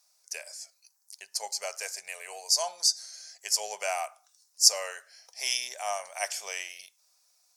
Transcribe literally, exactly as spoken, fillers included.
death. It talks about death in nearly all the songs. It's all about... So he um, actually